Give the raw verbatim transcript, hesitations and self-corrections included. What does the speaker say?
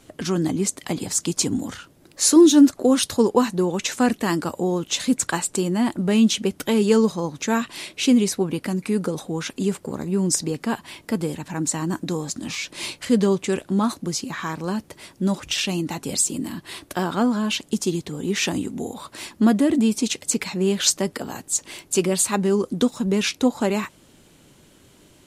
журналист Алевский Тимур. Сунжент коштхул ухдогч фартанга олч хицкастина бенч бетре елхолча шин республикан кюглхош евкоров юнсбека кадыров рамзана дознаш. Хидолчур махбуси харлат нохч шейн дадерсина. Тагалгаш и территории шан юбох. Мадар дитич тикхвех стаговац. Тигар сабил дух берш тохаря